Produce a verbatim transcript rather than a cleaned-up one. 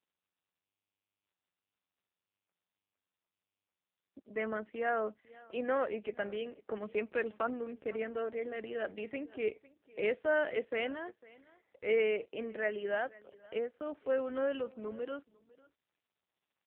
Demasiado. Y no, y que también, como siempre, el fandom queriendo abrir la herida. Dicen que esa escena, eh, en realidad, eso fue uno de los números